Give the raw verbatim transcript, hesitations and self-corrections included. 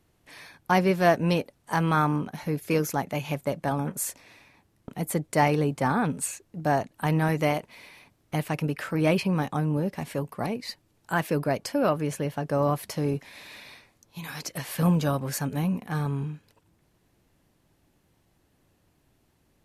I've ever met a mum who feels like they have that balance. It's a daily dance, but I know that if I can be creating my own work, I feel great. I feel great too, obviously, if I go off to, you know, a film job or something. Um,